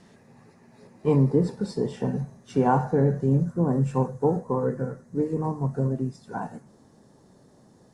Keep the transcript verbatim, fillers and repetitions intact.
In this position, she authored the influential Bolt Corridor regional mobility strategy.